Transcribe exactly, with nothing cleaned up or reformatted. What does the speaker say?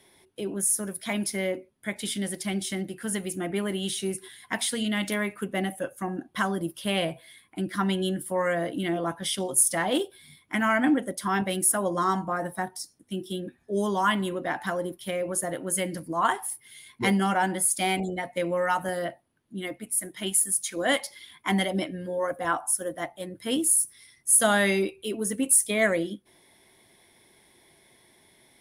it was sort of came to practitioners' attention because of his mobility issues. Actually, you know, Derek could benefit from palliative care and coming in for a, you know, like a short stay. And I remember at the time being so alarmed by the fact, thinking all I knew about palliative care was that it was end of life, yep. and not understanding that there were other, you know, bits and pieces to it, and that it meant more about sort of that end piece. So it was a bit scary.